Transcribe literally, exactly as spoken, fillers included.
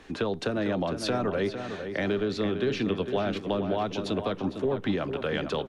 until ten a m on Saturday, and it is in addition to the flash flood watch that's in effect from four p m today until